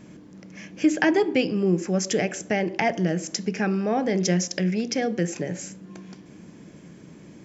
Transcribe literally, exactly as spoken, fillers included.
His other big move was to expand Atlas to become more than just a retail business.